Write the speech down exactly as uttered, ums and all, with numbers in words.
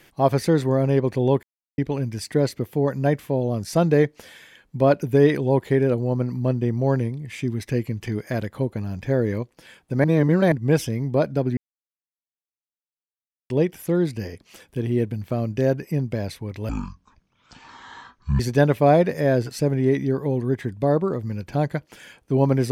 Officers were unable to locate people in distress before nightfall on Sunday, but they located a woman Monday morning. She was taken to Atikokan, Ontario. The man remained missing, but W late Thursday that he had been found dead in Basswood Lake. He's identified as seventy-eight-year-old Richard Barber of Minnetonka. The woman is